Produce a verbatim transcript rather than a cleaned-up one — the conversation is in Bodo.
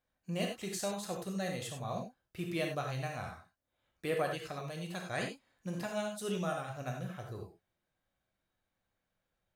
नेटफ्लिक्सआव सावथुन नायनाय समाव भि पि एन बाहायनाङा। बेबादि खालामनायनि थाखाय नोंथाङा जुरिमाना होनांनो हागौ।